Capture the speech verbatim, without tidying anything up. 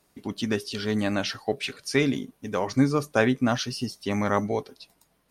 пути достижения наших общих целей и должны заставить наши системы работать.